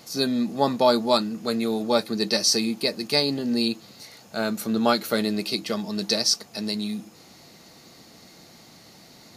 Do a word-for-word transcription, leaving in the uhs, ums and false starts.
them one by one when you're working with the desk. So you get the gain and the um, from the microphone in the kick drum on the desk, and then you